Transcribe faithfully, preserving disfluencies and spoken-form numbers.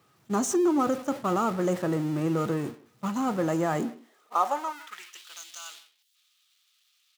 நசுங்க மறுத்த பலா விளைகளின் மேலொரு பலா விளையாய் அவனும் துடித்து கிடந்தாள்.